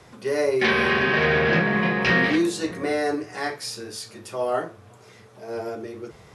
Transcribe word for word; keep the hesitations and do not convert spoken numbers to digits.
Today, Music Man Axis guitar, uh, made with